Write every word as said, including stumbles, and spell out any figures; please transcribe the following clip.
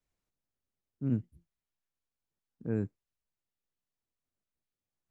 Hı, evet.